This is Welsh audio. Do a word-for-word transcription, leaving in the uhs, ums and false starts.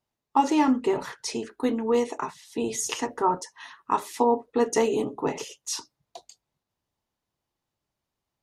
Oddi amgylch tif gwynwydd a phys llygod a phob blodeuyn gwyllt.